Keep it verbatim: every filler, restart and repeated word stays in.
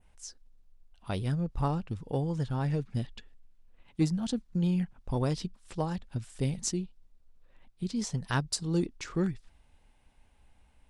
I am a part of all that I have met. It is not a mere poetic flight of fancy. It is an absolute truth.